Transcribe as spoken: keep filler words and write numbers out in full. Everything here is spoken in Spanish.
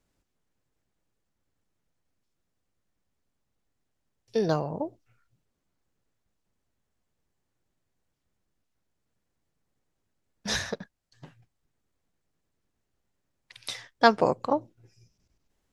No, tampoco.